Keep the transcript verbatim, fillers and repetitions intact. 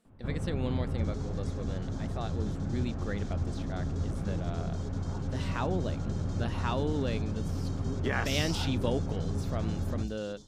If I could say one more thing about Gold Dust Women, I thought what was really great about this track is that uh, the howling, the howling, the yes. banshee vocals from from the